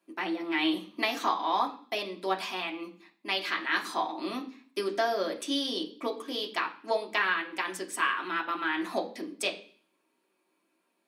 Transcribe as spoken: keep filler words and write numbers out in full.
ไปยังไงนายขอเป็นตัวแทนในฐานะของติวเตอร์ที่คลุกคลีกับวงการการศึกษามาประมาณ หกถึงเจ็ด